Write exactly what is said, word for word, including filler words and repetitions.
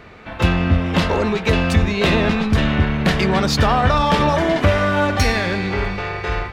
But when we get to the end, you want to start all over.